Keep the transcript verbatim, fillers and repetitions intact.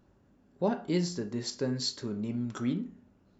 What IS The distance to Nim Green